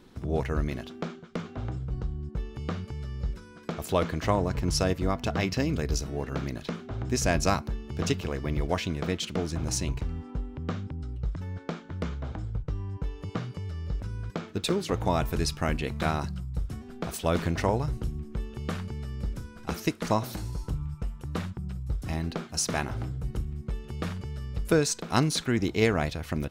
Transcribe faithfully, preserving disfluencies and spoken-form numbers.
water a minute. A flow controller can save you up to eighteen litres of water a minute. This adds up, particularly when you're washing your vegetables in the sink. The tools required for this project are a flow controller, a thick cloth, and a spanner. First, unscrew the aerator from the